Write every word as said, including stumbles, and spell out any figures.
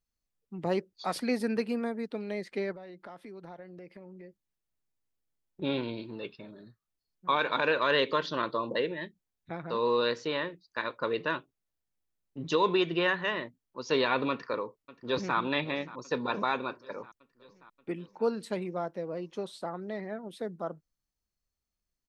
भाई असली जिंदगी में भी तुमने इसके भाई काफी उदाहरण देखे होंगे। हम्म देखे मैंने। और हाँ। और और एक और सुनाता हूँ भाई मैं। हाँ हाँ। तो ऐसी है क- कविता। जो बीत गया है उसे याद मत करो, जो हम्म हम्म। सामने है उसे बर्बाद मत करो। बिल्कुल सही बात है भाई, जो सामने है उसे बर